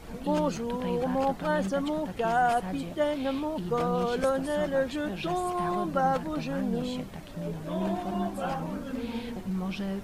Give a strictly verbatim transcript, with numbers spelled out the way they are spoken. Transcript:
Bonjour mon prince, mon capitaine, mon colonel, je tombe à vos genoux.